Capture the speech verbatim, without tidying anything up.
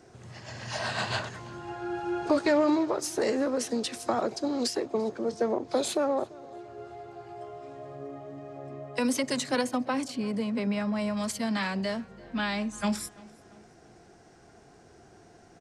Porque eu amo vocês, eu vou sentir falta, eu não sei como que vocês vão passar lá. Eu me sinto de coração partido em ver minha mãe emocionada, mas não